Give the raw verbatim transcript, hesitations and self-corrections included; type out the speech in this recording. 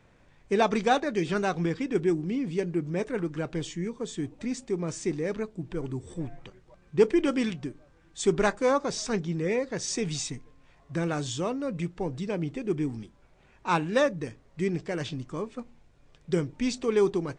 Et la brigade de gendarmerie de Béoumi vient de mettre le grappin sur ce tristement célèbre coupeur de route. Depuis deux mille deux, ce braqueur sanguinaire sévissait dans la zone du pont dynamité de Béoumi à l'aide d'une Kalachnikov, d'un pistolet automatique